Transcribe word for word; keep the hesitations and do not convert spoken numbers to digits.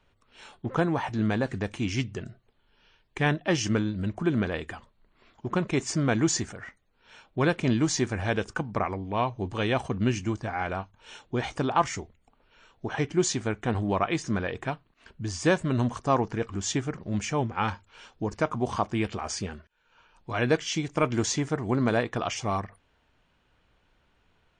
وكان واحد الملاك ذكي جدا، كان أجمل من كل الملائكة، وكان كيتسمى لوسيفر. ولكن لوسيفر هذا تكبر على الله وبغى ياخذ مجده تعالى ويحتل عرشه. وحيث لوسيفر كان هو رئيس الملائكة، بزاف منهم اختاروا طريق لوسيفر ومشاو معاه وارتكبوا خطية العصيان. وعلى ذاك الشيء طرد لوسيفر والملائكة الأشرار